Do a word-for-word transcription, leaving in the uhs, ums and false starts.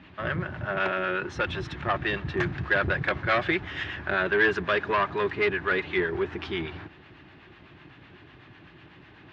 Uh, such as to pop in to grab that cup of coffee. Uh, there is a bike lock located right here with the key.